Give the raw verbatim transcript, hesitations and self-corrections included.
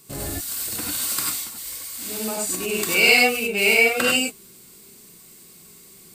You must be very, very